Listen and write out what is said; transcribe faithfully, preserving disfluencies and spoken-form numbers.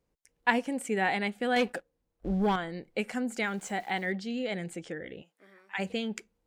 I can see that. And I feel like, one, it comes down to energy and insecurity. Mm-hmm. I think